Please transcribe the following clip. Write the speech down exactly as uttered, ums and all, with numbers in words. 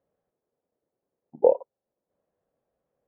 Buah.